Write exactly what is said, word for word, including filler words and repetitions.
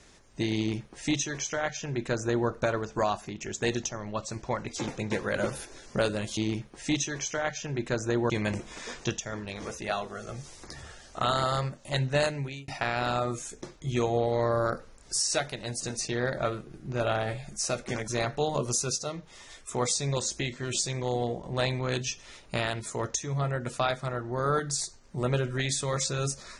the feature extraction because they work better with raw features. They determine what's important to keep and get rid of rather than key feature extraction because they work human determining it with the algorithm. Um, and then we have your second instance here of that I second example of a system for single speaker, single language, and for two hundred to five hundred words, limited resources.